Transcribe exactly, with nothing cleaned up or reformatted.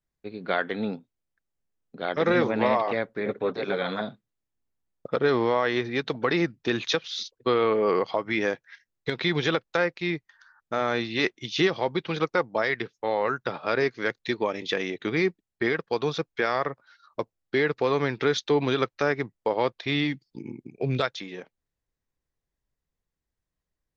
देखिए, गार्डनिंग। अरे गार्डनिंग मैंने वाह। क्या है, पेड़ पौधे लगाना। अरे वाह, ये ये तो बड़ी ही दिलचस्प हॉबी है। क्योंकि मुझे लगता है कि अ, ये ये हॉबी तो मुझे लगता है बाय डिफॉल्ट हर एक व्यक्ति को आनी चाहिए। क्योंकि पेड़ पौधों से प्यार और पेड़ पौधों में इंटरेस्ट तो मुझे लगता है कि बहुत ही उम्दा चीज है।